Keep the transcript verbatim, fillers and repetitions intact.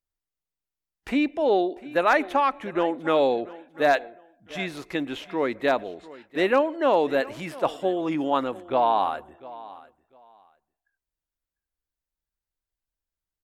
People that I talk to don't know that Jesus can destroy devils. They don't know that He's the Holy One of God.